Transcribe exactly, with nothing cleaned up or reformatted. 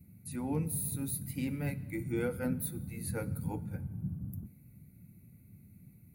Navigationssysteme gehören zu dieser Gruppe.